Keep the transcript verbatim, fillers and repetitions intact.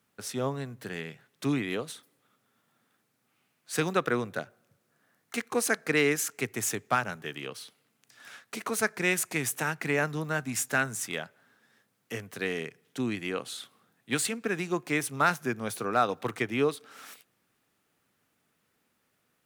relación entre tú y Dios? Segunda pregunta, ¿qué cosa crees que te separan de Dios? ¿Qué cosa crees que está creando una distancia entre tú y Dios? Yo siempre digo que es más de nuestro lado, porque Dios